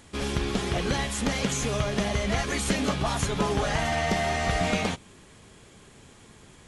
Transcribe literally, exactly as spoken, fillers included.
And let's make sure that in every single possible way